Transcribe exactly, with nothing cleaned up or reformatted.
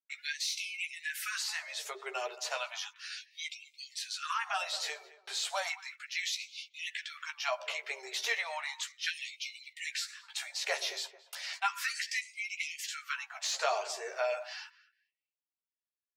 Starring in their first series for Granada Television, Woodland Waters, and I managed to persuade the producer that I could do a good job keeping the studio audience jolly during the breaks between sketches. Now, things didn't really get off to a very good start. Uh,